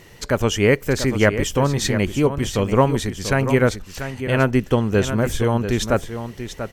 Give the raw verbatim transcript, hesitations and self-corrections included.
καθώς η έκθεση καθώς διαπιστώνει συνεχή οπισθοδρόμηση της Άγκυρας έναντι των δεσμεύσεών της στα